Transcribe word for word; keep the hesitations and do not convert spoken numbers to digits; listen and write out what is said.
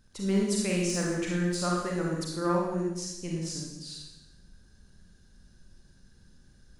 To Min's face had returned something of its girlhood's innocence.